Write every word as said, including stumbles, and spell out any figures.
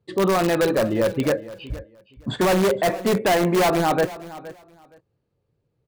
इसको तो अनेबल कर लिया, ठीक है। उसके बाद ये एक्टिव टाइम भी आप यहाँ पे